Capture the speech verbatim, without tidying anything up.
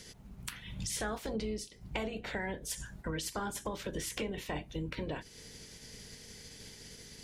Self-induced eddy currents are responsible for the skin effect in conductors.